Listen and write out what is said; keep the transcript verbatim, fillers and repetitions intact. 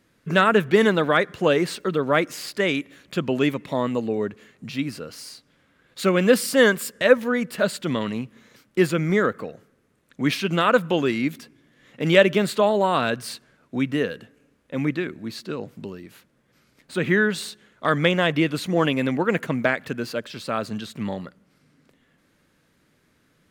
not have been in the right place or the right state to believe upon the Lord Jesus. So in this sense, every testimony is a miracle. We should not have believed, and yet against all odds, we did. And we do. We still believe. So here's our main idea this morning, and then we're going to come back to this exercise in just a moment.